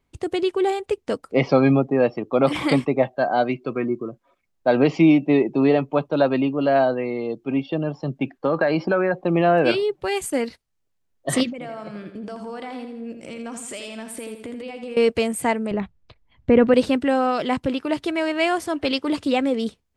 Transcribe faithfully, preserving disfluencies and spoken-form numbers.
visto películas en TikTok. Eso mismo te iba a decir, conozco gente que hasta ha visto películas. Tal vez si te, te hubieran puesto la película de Prisoners en TikTok, ahí se la hubieras terminado de ver. Sí, puede ser. Sí, pero mm, dos horas en, en- no sé, no sé, tendría que pensármela. Pero, por ejemplo, las películas que me veo son películas que ya me vi.